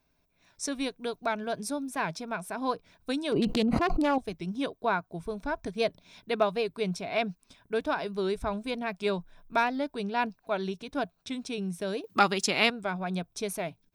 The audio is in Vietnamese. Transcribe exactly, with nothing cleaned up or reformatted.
Sự việc được bàn luận rôm rả trên mạng xã hội với nhiều ý kiến khác nhau về tính hiệu quả của phương pháp thực hiện để bảo vệ quyền trẻ em. Đối thoại với phóng viên Hà Kiều, bà Lê Quỳnh Lan, quản lý kỹ thuật chương trình Giới, Bảo vệ trẻ em và Hòa nhập chia sẻ.